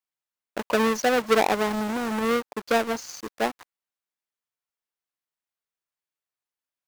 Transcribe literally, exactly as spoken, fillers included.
bakomeza bagira abantu inama yo kujya basiga